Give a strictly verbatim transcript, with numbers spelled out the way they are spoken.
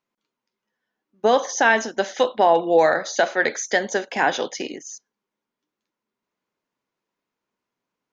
Both sides of the football war suffered extensive casualties.